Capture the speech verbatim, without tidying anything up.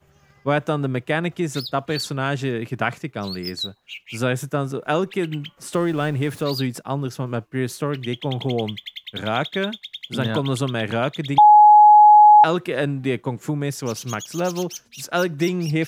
Waar dan de mechanic is dat dat personage gedachten kan lezen. Dus daar zit dan zo... Elke storyline heeft wel zoiets anders. Want met Prehistoric, die kon gewoon ruiken. Dus dan ja. konden ze met ruiken dingen... Elke... En die Kung Fu meester was max level. Dus elk ding heeft